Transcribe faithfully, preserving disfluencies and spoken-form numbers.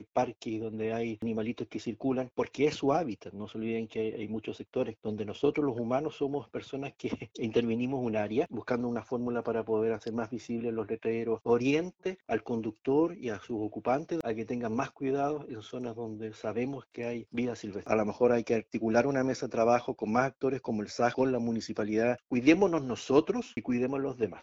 parques donde hay animalitos que circulan, porque es su hábitat. No se olviden que hay muchos sectores donde nosotros los humanos somos personas que intervenimos un área buscando una fórmula para poder hacer más visibles los letreros, oriente al conductor y a sus ocupantes a que tengan más cuidado en zonas donde sabemos que hay vida silvestre. A lo mejor hay que articular una mesa de trabajo con más actores como el S A C, con la municipalidad. Cuidémonos nosotros y cuidemos los demás.